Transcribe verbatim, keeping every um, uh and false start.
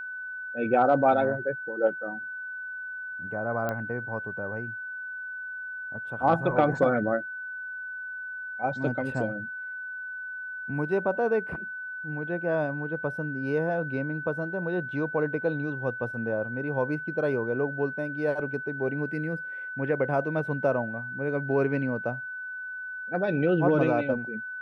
मैं ग्यारह बारह हाँ, घंटे सो लेता हूँ। ग्यारह बारह घंटे भी बहुत होता है भाई। अच्छा आज खासा तो हो कम गया। सोए भाई। आज तो कम अच्छा। सोए। मुझे पता है देख, मुझे क्या है, मुझे पसंद ये है, गेमिंग पसंद है, मुझे जियो पॉलिटिकल न्यूज़ बहुत पसंद है यार, मेरी हॉबीज की तरह ही हो गया। लोग बोलते हैं कि यार कितनी बोरिंग होती है न्यूज़, मुझे बैठा तो मैं सुनता रहूंगा, मुझे कभी बोर भी नहीं होता। ना भाई न्यूज बहुत बोरिंग मजा नहीं आता है। होती।